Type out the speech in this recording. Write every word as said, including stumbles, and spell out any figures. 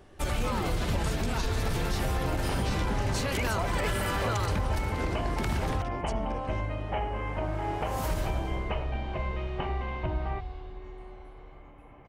Check out this fun.